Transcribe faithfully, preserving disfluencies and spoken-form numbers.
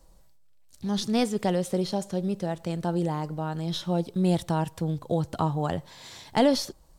Most nézzük először is azt, hogy mi történt a világban, és hogy miért tartunk ott, ahol. Először